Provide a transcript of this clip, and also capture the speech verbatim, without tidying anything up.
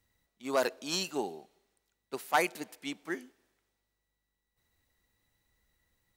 your ego to fight with people?